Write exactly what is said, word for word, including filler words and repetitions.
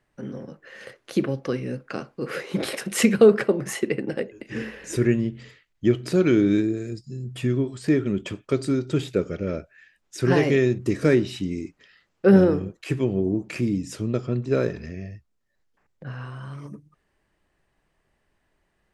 あの、規模というか、雰囲気が違うかもしれない。それによっつある中国政府の直轄都市だから、それだはい。けでかいし、うあのん。規模も大きい、そんな感じだよね。ああ。